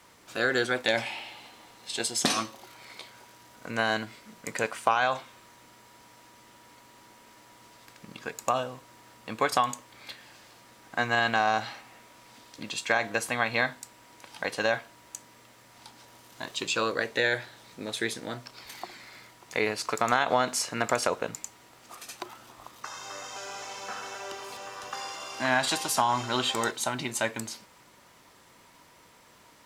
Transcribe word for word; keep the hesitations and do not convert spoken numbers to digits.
There it is right there. It's just a song. And then you click File. You click File, Import Song. And then uh, you just drag this thing right here, right to there. That should show it right there, the most recent one. You just click on that once and then press Open. Yeah, it's just a song, really short, seventeen seconds.